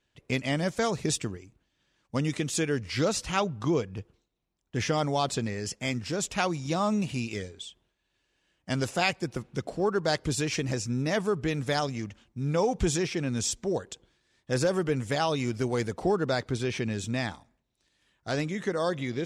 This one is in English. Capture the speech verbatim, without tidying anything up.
in N F L history when you consider just how good Deshaun Watson is and just how young he is. And the fact that the, the quarterback position has never been valued, no position in the sport has ever been valued the way the quarterback position is now. I think you could argue this